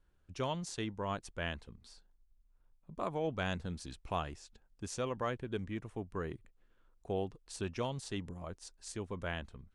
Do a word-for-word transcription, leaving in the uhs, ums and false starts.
John Sebright's Bantams. Above all bantams is placed the celebrated and beautiful brig called Sir John Sebright's Silver Bantam.